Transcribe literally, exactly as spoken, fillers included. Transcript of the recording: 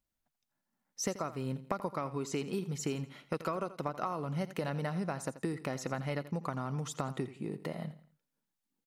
Sekaviin, pakokauhuisiin ihmisiin, jotka odottavat aallon hetkenä minä hyvänsä pyyhkäisevän heidät mukanaan mustaan tyhjyyteen.